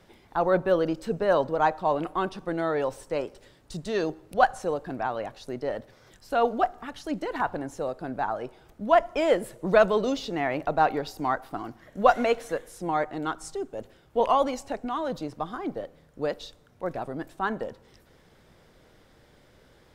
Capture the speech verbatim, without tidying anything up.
our ability to build what I call an entrepreneurial state, to do what Silicon Valley actually did. So what actually did happen in Silicon Valley? What is revolutionary about your smartphone? What makes it smart and not stupid? Well, all these technologies behind it, which were government funded.